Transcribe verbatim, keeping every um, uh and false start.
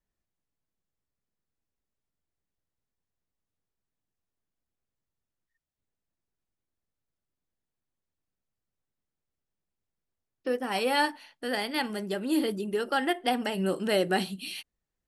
Tôi thấy á, tôi thấy là mình giống như là những đứa con nít đang bàn luận về bài